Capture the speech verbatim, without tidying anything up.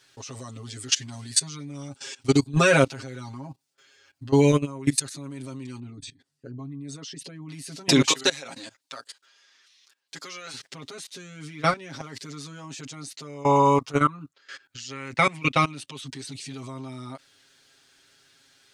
poszowany, ludzie wyszli na ulicę, że na, według mera Teheranu było na ulicach co najmniej dwa miliony ludzi. Jakby oni nie zeszli z tej ulicy, to nie tylko w Teheranie. Tak. Tylko że protesty w Iranie charakteryzują się często tym, że tam w brutalny sposób jest likwidowana